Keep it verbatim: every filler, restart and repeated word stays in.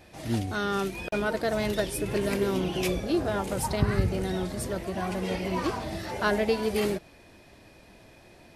ప్రమాదకరమైన పరిస్థితుల్లోనే ఉంది. ఇది ఫస్ట్ టైం ఇది నా నోటీస్లోకి రావడం జరిగింది. ఆల్రెడీ ఇది